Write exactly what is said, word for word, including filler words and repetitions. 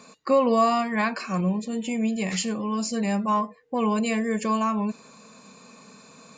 戈罗然卡农村居民点是俄罗斯联邦沃罗涅日州拉蒙